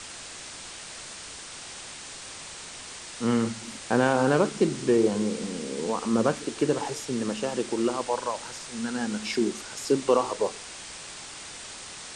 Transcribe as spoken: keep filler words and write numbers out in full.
إمم. أنا أنا باكتب يعني وأمّا باكتب كده باحس إن مشاعري كلّها برّه وحاسس إن أنا مكشوف، حسّيت برهبة.